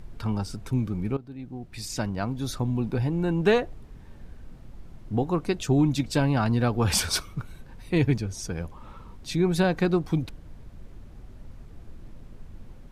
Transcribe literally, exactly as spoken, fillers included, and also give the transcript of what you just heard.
부탄가스 등도 밀어드리고 비싼 양주 선물도 했는데 뭐 그렇게 좋은 직장이 아니라고 해서 헤어졌어요. 지금 생각해도 분